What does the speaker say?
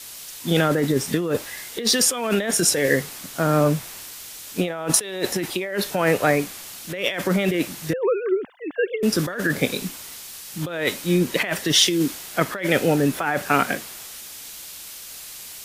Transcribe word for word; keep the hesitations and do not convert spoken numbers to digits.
you know, they just do it. It's just so unnecessary. Um, you know, to, to Kiara's point, like, they apprehended Dylan to Burger King, but you have to shoot a pregnant woman five times.